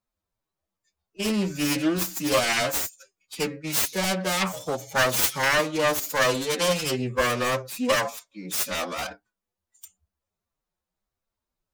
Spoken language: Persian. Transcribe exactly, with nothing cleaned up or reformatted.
این ویروسی است که بیشتر در خفاش‌ها یا سایر حیوانات یافت می‌شود.